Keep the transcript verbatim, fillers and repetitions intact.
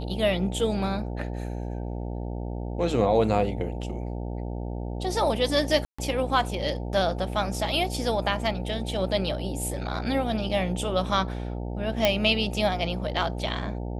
一个人住吗？为什么要问他一个人住？就是我觉得这是最切入话题 的, 的, 的方式啊，因为其实我搭讪你就是其实我对你有意思嘛。那如果你一个人住的话，我就可以 maybe 今晚跟你回到家，